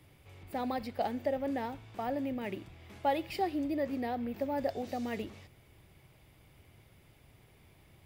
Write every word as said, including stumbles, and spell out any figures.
ಸಾಮಾಜಿಕ ಅಂತರವನ್ನು ಪಾಲನೆ ಮಾಡಿ. ಪರೀಕ್ಷಾ ಹಿಂದಿನ ದಿನ ಮಿತವಾದ ಊಟ ಮಾಡಿ.